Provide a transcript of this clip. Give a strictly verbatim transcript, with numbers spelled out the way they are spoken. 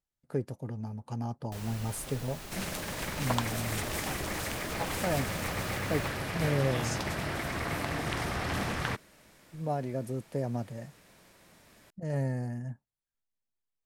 低いところなのかなとは思いますけど。うん。はい。はい。えー、周りがずっと山で。えー